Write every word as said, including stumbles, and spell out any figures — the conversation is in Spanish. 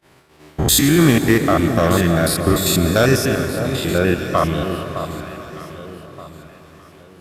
Posiblemente habitaba en las proximidades de la ciudad de Pamir.